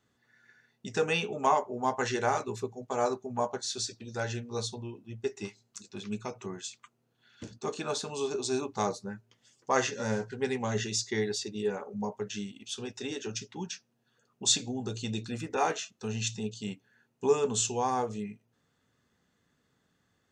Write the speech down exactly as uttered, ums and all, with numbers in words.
E também o mapa, o mapa gerado foi comparado com o mapa de suscetibilidade de inundação do, do I P T, de dois mil e quatorze. Então aqui nós temos os, os resultados, né? A primeira imagem à esquerda seria o mapa de hipossometria, de altitude. O segundo aqui, declividade. Então a gente tem aqui plano, suave,